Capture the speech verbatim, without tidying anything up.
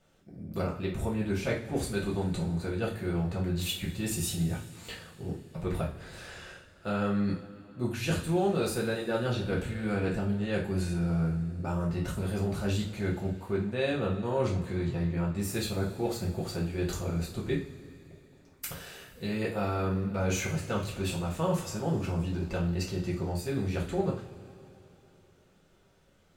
voilà, les premiers de chaque course mettent autant de temps, donc ça veut dire qu'en termes de difficulté, c'est similaire, bon, à peu près. Euh, donc j'y retourne, celle de l'année dernière, j'ai pas pu la terminer à cause euh, bah, des tra- raisons tragiques qu'on connaît maintenant, donc il euh, y a eu un décès sur la course, la course a dû être euh, stoppée. Et euh, bah, je suis resté un petit peu sur ma faim, forcément, donc j'ai envie de terminer ce qui a été commencé, donc j'y retourne.